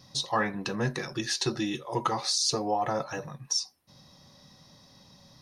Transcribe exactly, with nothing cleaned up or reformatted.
are endemic at least to the Ogasawara Islands.